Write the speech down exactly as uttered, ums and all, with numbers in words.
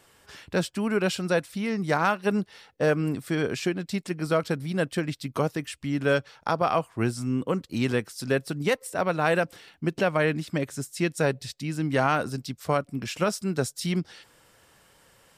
Das Studio, das schon seit vielen Jahren ähm, für schöne Titel gesorgt hat, wie natürlich die Gothic-Spiele, aber auch Risen und Elex zuletzt. Und jetzt aber leider mittlerweile nicht mehr existiert. Seit diesem Jahr sind die Pforten geschlossen. Das Team